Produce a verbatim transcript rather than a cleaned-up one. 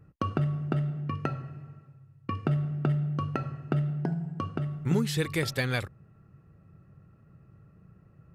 Muy cerca está en la